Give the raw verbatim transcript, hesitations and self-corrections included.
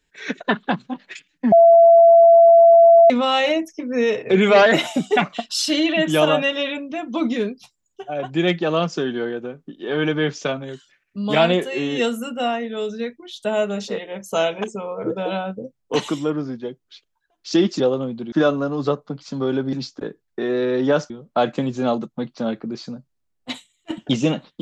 Rivayet gibi Rivayet şehir yalan. efsanelerinde bugün. Yani direkt yalan söylüyor ya da. Öyle bir efsane yok. Yani Mart ayı e, yazı dahil olacakmış. Daha da şehir efsanesi olurdu herhalde. okullar uzayacakmış. Şey için yalan uyduruyor. Planlarını uzatmak için böyle bir işte e, yaz erken izin aldırtmak için arkadaşına. İzin